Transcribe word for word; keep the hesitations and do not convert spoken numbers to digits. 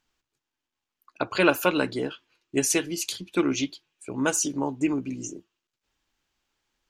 Après la fin de la guerre, les services cryptologiques furent massivement démobilisés.